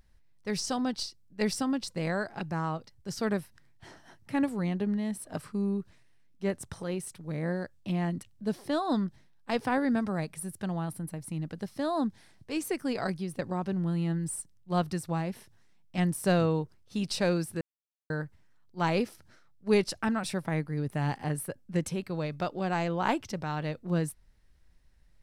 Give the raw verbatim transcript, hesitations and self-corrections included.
there's so much, there's so much there about the sort of kind of randomness of who gets placed where. And the film, if I remember right, because it's been a while since I've seen it, but the film basically argues that Robin Williams loved his wife. And so he chose the life, which I'm not sure if I agree with that as the takeaway. But what I liked about it was